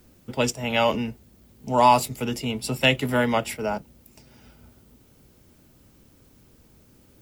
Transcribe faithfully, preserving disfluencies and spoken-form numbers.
a place to hang out, and were awesome for the team. So thank you very much for that.